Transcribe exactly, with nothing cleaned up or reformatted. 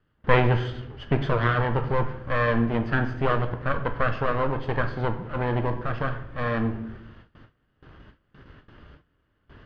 they just speak so highly of the club, and um, the intensity of it, the, the pressure of it, which I guess is a, a really good pressure. Um,